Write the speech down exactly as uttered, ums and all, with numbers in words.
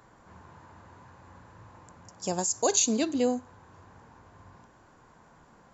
я вас очень люблю